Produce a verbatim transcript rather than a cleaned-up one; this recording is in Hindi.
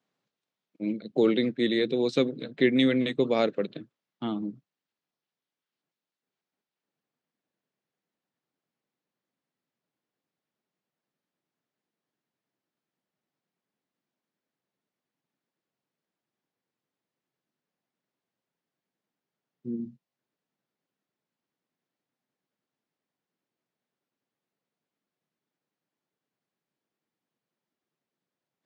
उनका कोल्ड ड्रिंक पी लिए तो वो सब किडनी विडनी को बाहर पड़ते हैं। हाँ हाँ। हम्म।